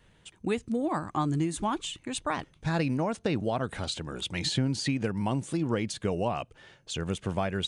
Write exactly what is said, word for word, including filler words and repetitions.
With more on the Newswatch, here's Brett. Patty, North Bay water customers may soon see their monthly rates go up. Service providers